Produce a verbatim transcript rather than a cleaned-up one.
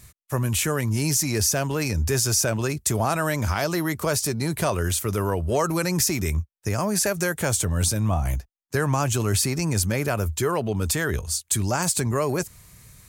From ensuring easy assembly and disassembly to honoring highly requested new colors for their award-winning seating, they always have their customers in mind. Their modular seating is made out of durable materials to last and grow with.